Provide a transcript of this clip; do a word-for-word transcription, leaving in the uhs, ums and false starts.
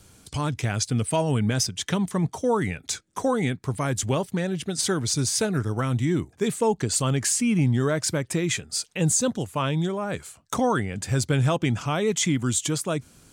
Podcast and the following message come from Corient. Corient provides wealth management services centered around you. They focus on exceeding your expectations and simplifying your life. Corient has been helping high achievers just like